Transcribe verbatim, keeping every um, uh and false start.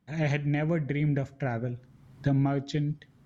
I had never dreamed of travel. The merchant